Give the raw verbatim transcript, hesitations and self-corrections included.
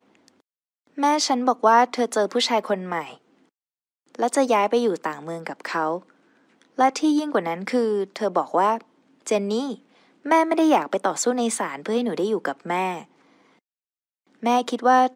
แม่ฉันบอกว่าเธอเจอผู้ชายคนใหม่และจะย้ายไปอยู่ต่างเมืองกับเขาและที่ยิ่งกว่านั้นคือเธอบอกว่าเจนนี่แม่ไม่ได้อยากไปต่อสู้ในศาลเพื่อให้หนูได้อยู่กับแม่แม่คิดว่า